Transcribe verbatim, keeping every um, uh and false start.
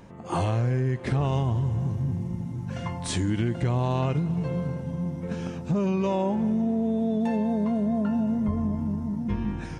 I come to the garden alone.